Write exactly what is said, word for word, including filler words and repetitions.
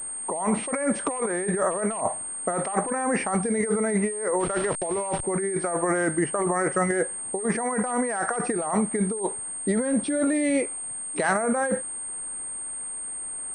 conference কলে না, তারপরে আমি শান্তিনিকেতনে গিয়ে ওটাকে ফলো আপ করি, তারপরে বিশাল ভাইয়ের সঙ্গে ওই সময়টা আমি একা ছিলাম, কিন্তু ইভেনচুয়ালি ক্যানাডায়